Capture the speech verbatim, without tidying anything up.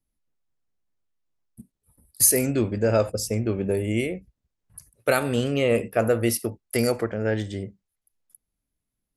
Sem dúvida, Rafa, sem dúvida. E para mim, é, cada vez que eu tenho a oportunidade de